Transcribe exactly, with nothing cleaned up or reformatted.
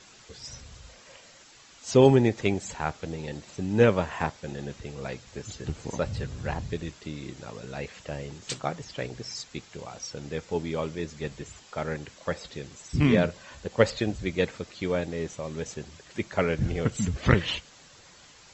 So many things happening, and it's never happened anything like this in such a rapidity in our lifetime. So God is trying to speak to us, and therefore we always get these current questions. Hmm. We are, the questions we get for Q and A is always in the current news. Fresh.